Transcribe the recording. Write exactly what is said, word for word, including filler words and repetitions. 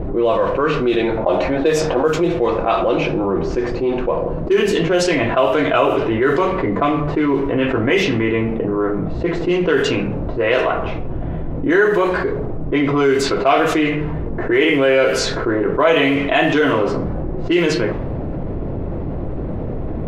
We will have our first meeting on Tuesday, September twenty-fourth at lunch in room sixteen twelve. Students interested in helping out with the yearbook can come to an information meeting in room sixteen thirteen today at lunch. Yearbook includes photography, creating layouts, creative writing, and journalism. See Miz Mc